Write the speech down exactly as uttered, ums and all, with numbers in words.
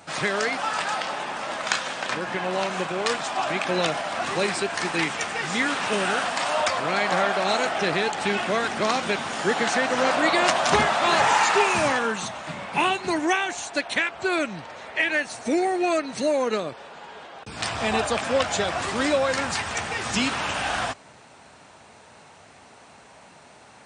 Terry working along the boards. Mikkola plays it to the near corner. Reinhart on it to hit to Barkov and ricochet to Rodriguez. Barkov scores on the rush, the captain, and it's four one Florida. And it's a forecheck. Three Oilers deep